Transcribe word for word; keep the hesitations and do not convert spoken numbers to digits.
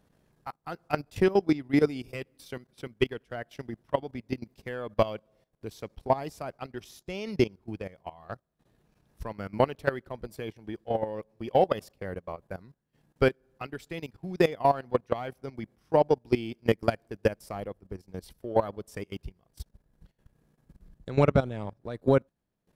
uh, until we really hit some, some bigger traction, we probably didn't care about the supply side, understanding who they are. From a monetary compensation, we, all, we always cared about them. But understanding who they are and what drives them, we probably neglected that side of the business for, I would say, eighteen months. And what about now? Like, what,